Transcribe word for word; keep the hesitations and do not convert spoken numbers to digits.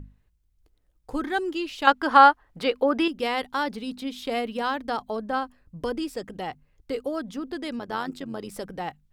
खुर्रम गी शक्क हा जे ओह्‌दी गैर हाजरी च शहरयार दा औह्‌दा बधी सकदा ऐ ते ओह् जुद्ध दे मैदान च मरी सकदा ऐ।